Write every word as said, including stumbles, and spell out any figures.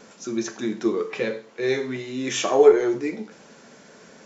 So basically we took a cab and we showered and everything.